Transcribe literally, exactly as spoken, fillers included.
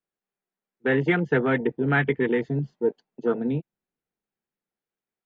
Belgium severed diplomatic relations with Germany.